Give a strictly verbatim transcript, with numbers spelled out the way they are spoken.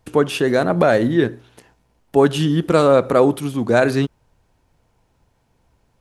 pode chegar na Bahia, pode ir para para outros lugares.